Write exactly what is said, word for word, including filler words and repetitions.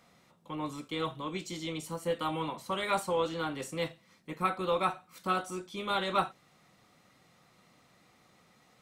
この図形を伸び縮みさせたもの、それが相似なんですね。で、角度がふたつ決まれば